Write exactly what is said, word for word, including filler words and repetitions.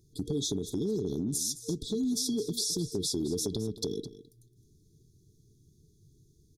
occupation of the islands, a policy of secrecy was adopted.